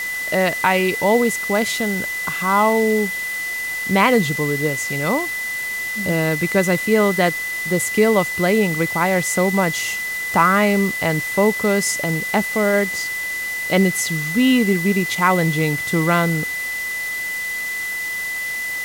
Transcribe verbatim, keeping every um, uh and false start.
uh, I always question how manageable it is, you know, uh, because I feel that the skill of playing requires so much time and focus and effort, and it's really, really challenging to run